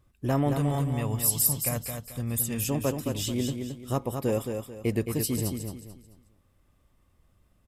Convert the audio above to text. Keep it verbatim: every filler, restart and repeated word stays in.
L'amendement numéro six cent quatre de Monsieur Jean-Patrick Gille, rapporteur, est de précision.